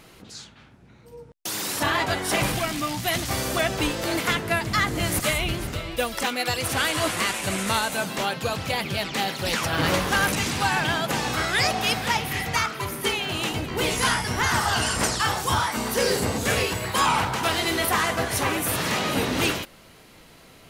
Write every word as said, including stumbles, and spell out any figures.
Cybercheck, we're moving, we're beating Hacker at his game. Don't tell me that he's trying to hack the motherboard, we'll get him every time. Perfect world, freaky places that we've seen. We got the power of one, two, three, four. Running in the cyber chase, unique.